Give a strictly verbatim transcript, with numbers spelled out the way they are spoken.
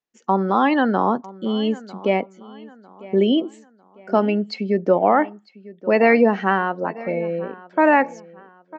online or not, is to get leads coming to your door, whether you have like a product